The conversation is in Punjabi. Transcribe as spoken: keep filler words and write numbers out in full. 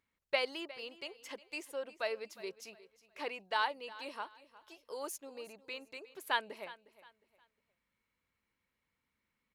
ਪਹਿਲੀ ਪੇਂਟਿੰਗ ਛੱਤੀ ਸੌ ਰੁਪਏ, ਵਿੱਚ ਵੇਚੀ। ਖ਼ਰੀਦਦਾਰ ਨੇ ਕਿਹਾ ਕੀ ਉਸ ਨੂੰ ਮੇਰੀ ਪੇਂਟਿੰਗ ਪਸੰਦ ਹੈ!